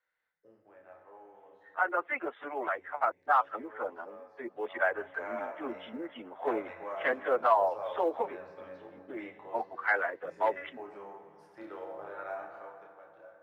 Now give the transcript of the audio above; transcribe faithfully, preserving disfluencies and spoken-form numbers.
按照这个思路来看，那很可能对薄熙来的审理就仅仅会牵涉到受贿以及对包谷开来的包庇。